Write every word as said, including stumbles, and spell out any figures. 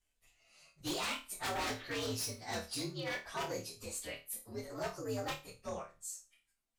The Act allowed creation of junior college districts with locally elected boards.